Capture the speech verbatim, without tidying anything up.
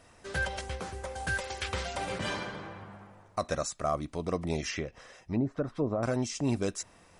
A teraz správy podrobnejšie. Ministerstvo zahraničných vecí